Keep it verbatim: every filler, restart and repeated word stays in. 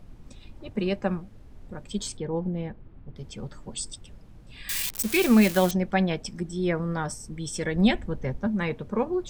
И при этом практически ровные вот эти вот хвостики. Теперь мы должны понять, где у нас бисера нет. Вот это, на эту проволочку.